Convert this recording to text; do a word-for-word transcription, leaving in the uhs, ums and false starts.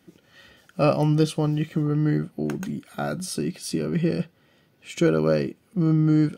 Uh, on this one you can remove all the ads, so you can see over here straight away remove